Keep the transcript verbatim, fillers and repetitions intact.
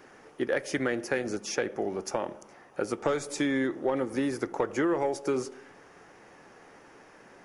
it actually maintains its shape all the time. As opposed to one of these, the Quadura holsters,